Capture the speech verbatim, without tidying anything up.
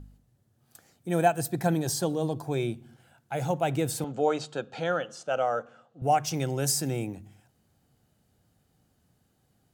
You know, without this becoming a soliloquy, I hope I give some voice to parents that are watching and listening.